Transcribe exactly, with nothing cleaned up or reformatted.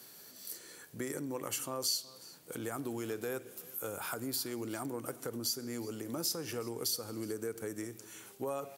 بأنه الأشخاص اللي عنده ولادات حديثة واللي عمرهم أكثر من سنة واللي ما سجلوا قصة هالولادات هيدي و